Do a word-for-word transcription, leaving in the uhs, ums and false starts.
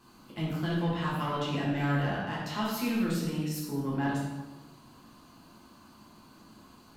and Clinical Pathology Emerita at Tufts University School of Medicine.